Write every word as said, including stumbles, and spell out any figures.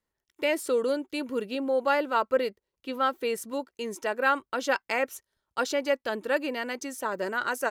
तें सोडून तीं भुरगीं मोबायल वापरीत किंवा फेसबूक इंस्टाग्राम अश्या एप्स अशें जें तंत्रगिन्यानाचीं साधनां आसात